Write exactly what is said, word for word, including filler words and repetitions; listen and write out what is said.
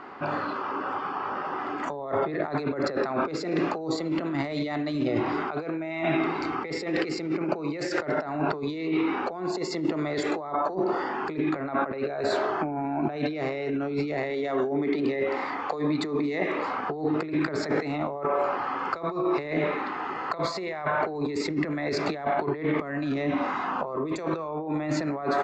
और फिर आगे बढ़ जाता हूँ। पेशेंट को सिम्टम है या नहीं है। अगर मैं पेशेंट के सिम्टम को यस करता हूँ तो ये कौन से सिम्टम है इसको आपको क्लिक करना पड़ेगा। डायरिया है, नोजिया है या वोमिटिंग है, कोई भी जो भी है वो क्लिक कर सकते हैं। और कब है, कब से आपको ये सिम्टम है इसकी आपको डेट पढ़नी है। और which of the above mention was